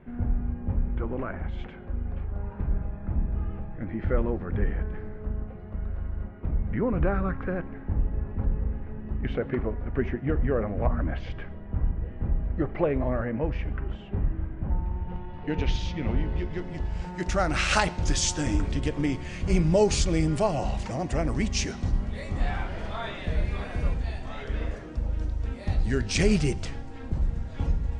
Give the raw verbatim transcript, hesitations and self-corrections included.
till the last. And he fell over dead. Do you want to die like that? You say, people, the preacher, you're, you're an alarmist. You're playing on our emotions. You're just, you know, you, you, you, you're trying to hype this thing to get me emotionally involved. No, I'm trying to reach you. You're jaded.